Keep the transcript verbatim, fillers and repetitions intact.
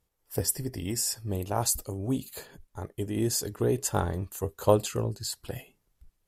Festivities may last a week and it is a great time for cultural display.